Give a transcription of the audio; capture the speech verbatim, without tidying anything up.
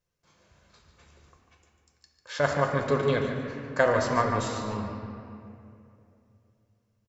Шахматный турнир Карлос Магнусом.